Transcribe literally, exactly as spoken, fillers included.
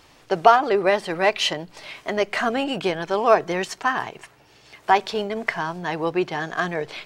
the bodily resurrection, and the coming again of the Lord. There's five. Thy kingdom come, thy will be done on earth.